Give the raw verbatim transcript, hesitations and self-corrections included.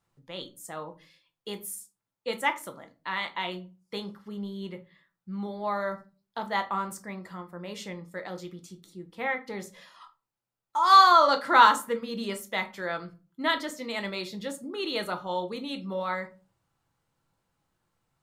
debate. So it's it's excellent. I, I think we need more of that on-screen confirmation for L G B T Q characters all across the media spectrum, not just in animation, just media as a whole. We need more.